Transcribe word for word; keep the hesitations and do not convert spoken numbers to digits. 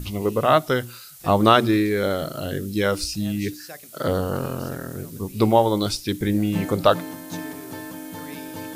можна вибирати. А в Наді є всі е, домовленості, прямі контакти.